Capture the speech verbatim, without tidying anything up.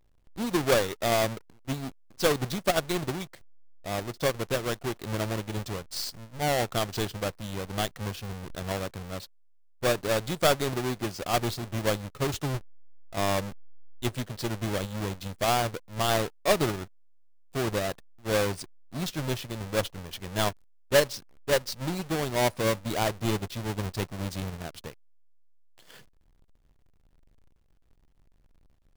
either way, um, the so the G five game of the week. Uh, let's talk about that right quick, and then I want to get into a small conversation about the uh, the night commission and, and all that kind of mess. But uh, G five game of the week is obviously B Y U Coastal. Um, if you consider B Y U a G five, my other for that was Eastern Michigan and Western Michigan. Now, that's that's me going off of the idea that you were going to take Louisiana and App State.